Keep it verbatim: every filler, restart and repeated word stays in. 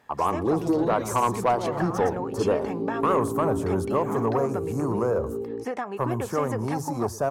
on linkedin.com slash people today. Burroughs Furniture is built for the way you live. From ensuring easy assembly